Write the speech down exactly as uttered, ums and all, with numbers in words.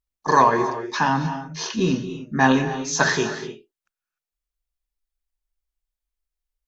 Roedd pan llun melyn sychu.